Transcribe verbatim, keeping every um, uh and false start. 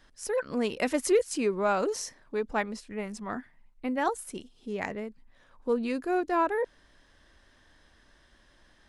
"Certainly, if it suits you, Rose," replied Mister Dinsmore. "And Elsie," he added, "will you go, daughter?"